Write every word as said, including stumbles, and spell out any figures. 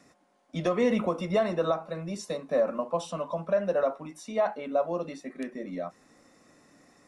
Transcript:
I doveri quotidiani dell'apprendista interno possono comprendere la pulizia e il lavoro di segreteria.